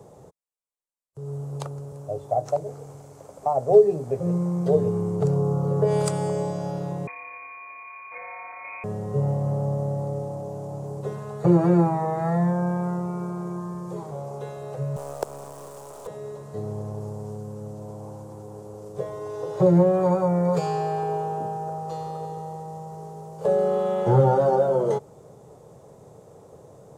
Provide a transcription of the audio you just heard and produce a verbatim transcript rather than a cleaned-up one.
Start कर दो। हाँ रोलिंग बिटवीन रोलिंग।